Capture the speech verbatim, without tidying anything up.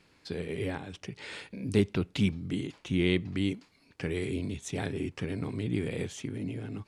e altri. Detto Tibbi, Tiebbi, tre iniziali di tre nomi diversi, venivano